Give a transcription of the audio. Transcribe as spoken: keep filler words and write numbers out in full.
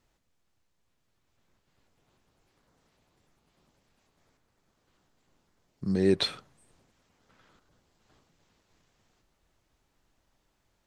Met.